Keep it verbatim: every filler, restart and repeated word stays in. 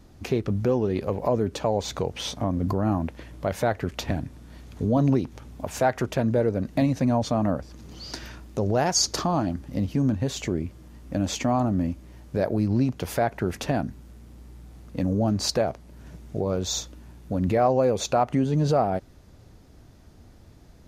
capability of other telescopes on the ground by a factor of ten. One leap, a factor of ten better than anything else on Earth. The last time in human history in astronomy that we leaped a factor of ten in one step was when Galileo stopped using his eye